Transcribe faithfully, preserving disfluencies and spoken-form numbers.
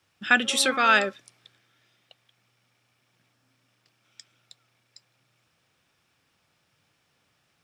How did you survive?